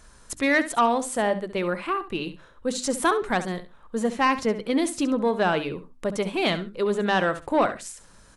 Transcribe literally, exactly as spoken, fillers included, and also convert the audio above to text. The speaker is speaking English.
Spirits all said that they were happy, which to some present was a fact of inestimable value, but to him it was a matter of course.